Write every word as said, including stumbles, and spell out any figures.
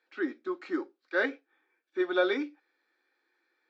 three to cube. Okay? Similarly,